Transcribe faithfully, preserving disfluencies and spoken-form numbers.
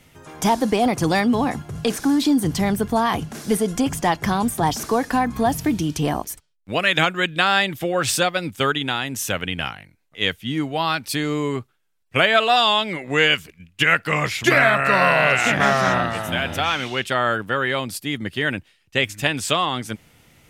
Tap the banner to learn more. Exclusions and terms apply. Visit dix.com slash scorecard plus for details. one eight hundred nine four seven three nine seven nine. If you want to play along with Deca Smash, it's that time in which our very own Steve McKiernan takes ten songs and